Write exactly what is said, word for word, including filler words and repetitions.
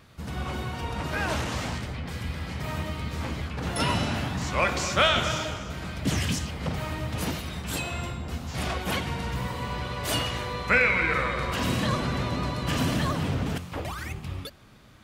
Success! Failure!